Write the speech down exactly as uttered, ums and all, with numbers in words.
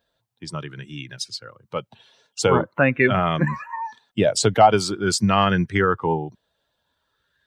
He's not even a he necessarily. But so right, thank you. um, yeah, so God is this non-empirical